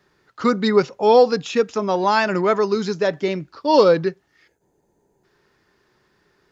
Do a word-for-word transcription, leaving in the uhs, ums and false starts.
could be with all the chips on the line, and whoever loses that game could